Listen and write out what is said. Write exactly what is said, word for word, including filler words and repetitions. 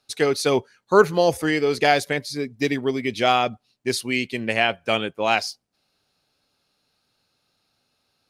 coach. So heard from all three of those guys. Fantasy did a really good job this week, and they have done it the last